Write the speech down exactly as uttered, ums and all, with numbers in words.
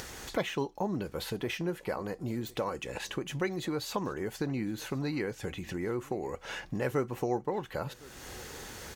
Special omnibus edition of Galnet News Digest, which brings you a summary of the news from the year thirty-three oh four, never before broadcast.